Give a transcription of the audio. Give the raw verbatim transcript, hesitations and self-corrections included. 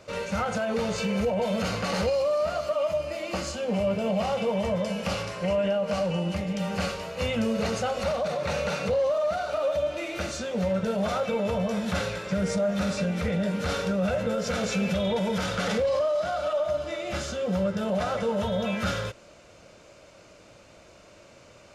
插在我心窝。哦，你是我的花朵，我要保护你一路都长久。哦，你是我的花朵，就算你身边有很多小石头。哦，你是我的花朵。